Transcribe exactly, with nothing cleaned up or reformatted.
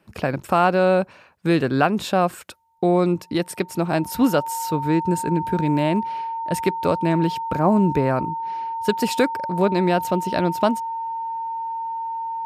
kleine Pfade, wilde Landschaft und jetzt gibt es noch einen Zusatz zur Wildnis in den Pyrenäen. Es gibt dort nämlich Braunbären. siebzig Stück wurden im Jahr zwanzig einundzwanzig